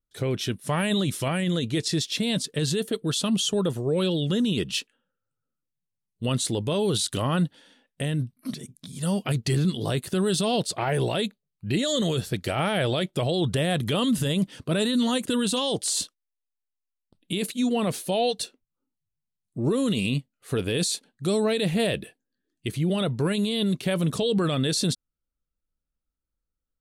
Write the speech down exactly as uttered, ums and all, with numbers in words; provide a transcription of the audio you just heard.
Coach finally, finally gets his chance as if it were some sort of royal lineage. Once LeBeau is gone, and, you know, I didn't like the results. I liked dealing with the guy. I liked the whole dad gum thing, but I didn't like the results. If you want to fault Rooney for this, go right ahead. If you want to bring in Kevin Colbert on this, and